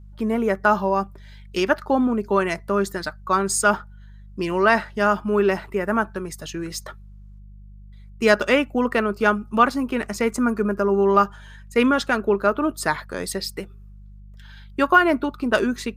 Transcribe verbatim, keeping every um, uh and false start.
kaikki neljä tahoa eivät kommunikoineet toistensa kanssa minulle ja muille tietämättömistä syistä. Tieto ei kulkenut ja varsinkin seitsemänkymmentäluvulla se ei myöskään kulkeutunut sähköisesti. Jokainen tutkintayksikkö